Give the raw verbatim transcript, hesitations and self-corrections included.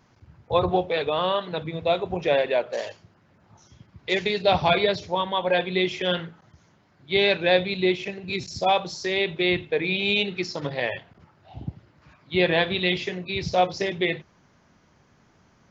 और वो पैगाम नबियों तक पहुंचाया जाता है। It is the highest form of revelation, ये रेविलेशन की सबसे बेहतरीन किस्म है, ये रेविलेशन की सबसे बेहतरीन